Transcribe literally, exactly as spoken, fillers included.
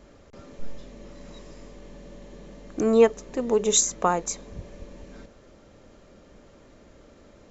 нет ты будешь спать